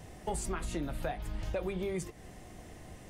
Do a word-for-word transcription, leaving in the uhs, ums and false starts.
smashing effect that we used